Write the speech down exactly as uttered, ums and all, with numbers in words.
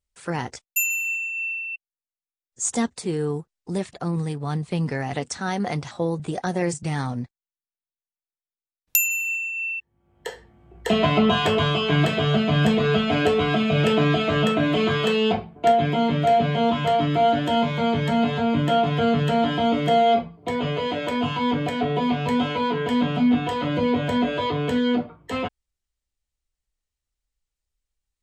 Fret. Step two. Lift only one finger at a time and hold the others down.